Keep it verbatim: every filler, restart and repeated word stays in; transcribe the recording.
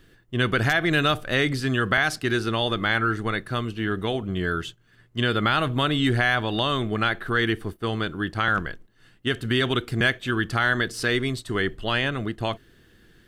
You know, but having enough eggs in your basket isn't all that matters when it comes to your golden years. You know, the amount of money you have alone will not create a fulfillment retirement. You have to be able to connect your retirement savings to a plan, and we talk